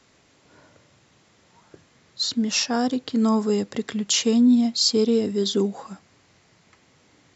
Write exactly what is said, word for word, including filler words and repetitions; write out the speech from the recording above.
смешарики новые приключения серия везуха